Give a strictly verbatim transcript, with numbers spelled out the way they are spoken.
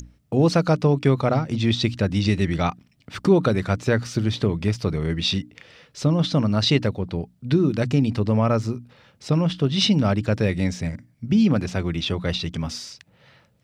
大阪東京から移住してきた ディージェー デビが福岡で活躍する人をゲストでお呼びし、その人の成し得たこと Do だけにとどまらず、その人自身の在り方や源泉 B まで探り紹介していきます。